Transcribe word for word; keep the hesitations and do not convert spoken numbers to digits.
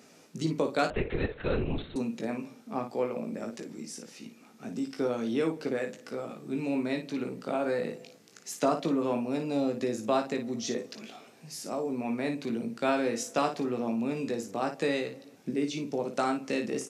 Din păcate, cred că nu suntem acolo unde ar trebui să fim. Adică eu cred că în momentul în care statul român dezbate bugetul sau în momentul în care statul român dezbate legi importante